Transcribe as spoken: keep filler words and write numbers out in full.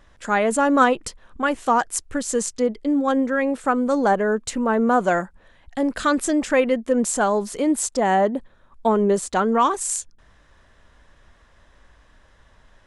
Try as I might, my thoughts persisted in wandering from the letter to my mother, and concentrated themselves instead on Miss Dunross.